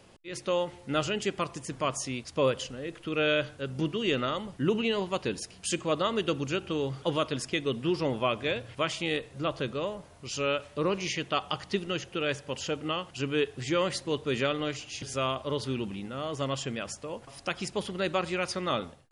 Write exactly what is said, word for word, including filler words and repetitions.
Jest to narzędzie partycypacji społecznej, które buduje nam Lublin Obywatelski. Przykładamy do budżetu obywatelskiego dużą wagę właśnie dlatego, że rodzi się ta aktywność, która jest potrzebna, żeby wziąć współodpowiedzialność za rozwój Lublina, za nasze miasto w taki sposób najbardziej racjonalny.